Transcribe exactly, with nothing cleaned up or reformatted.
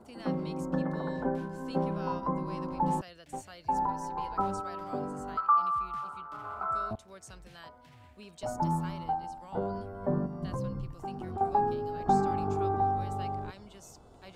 thing that makes people think about the way that we've decided that society is supposed to be, like what's right and wrong in society. And if you if you go towards something that we've just decided is wrong, that's when people think you're provoking, like starting trouble. Whereas like I'm just